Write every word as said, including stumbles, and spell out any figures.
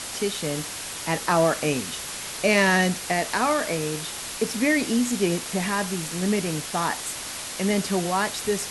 competition at our age. And at our age, it's very easy to, to have these limiting thoughts and then to watch this